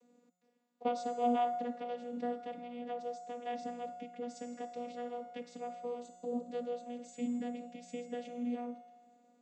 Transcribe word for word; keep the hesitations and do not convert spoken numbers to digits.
Qualsevol altre que la Junta determini dels establerts en l'article cent catorze del text refós u de dos mil cinc de vint-i-sis de juliol.